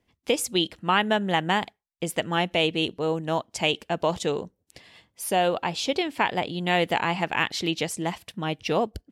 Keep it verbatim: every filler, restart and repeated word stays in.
This week, my mum lemma is that my baby will not take a bottle. So I should in fact let you know that I have actually just left my job